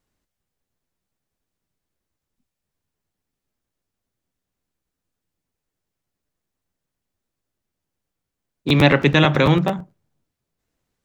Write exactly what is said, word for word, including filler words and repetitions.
Y me repite la pregunta.